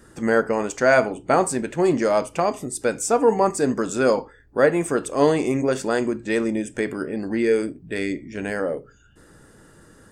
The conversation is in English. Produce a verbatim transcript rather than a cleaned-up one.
With America on his travels, bouncing between jobs, Thompson spent several months in Brazil, writing for its only English-language daily newspaper in Rio de Janeiro.